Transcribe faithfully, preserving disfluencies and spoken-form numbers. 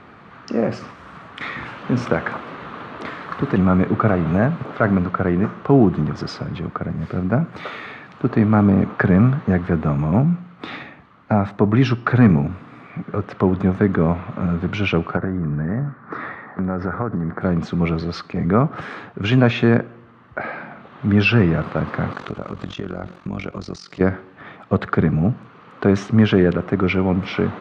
Jest. Więc tak. Tutaj mamy Ukrainę, fragment Ukrainy, południe w zasadzie Ukrainy, prawda? Tutaj mamy Krym, jak wiadomo, a w pobliżu Krymu, od południowego wybrzeża Ukrainy, na zachodnim krańcu Morza Azowskiego, wrzyna się mierzeja taka, która oddziela Morze Azowskie od Krymu. To jest mierzeja, dlatego że łączy